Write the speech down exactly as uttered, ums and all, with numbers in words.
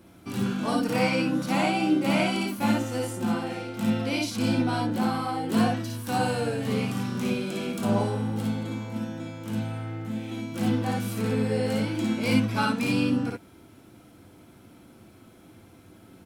Und regnet heen die Fensters neu, die Schienmann da läuft völlig niveau. Wenn das Feuer im Kamin